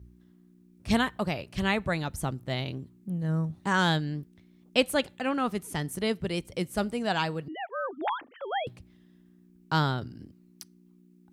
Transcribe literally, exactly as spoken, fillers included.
Can I, okay, can I bring up something? No. Um, it's like, I don't know if it's sensitive, but it's it's something that I would never want to like, um,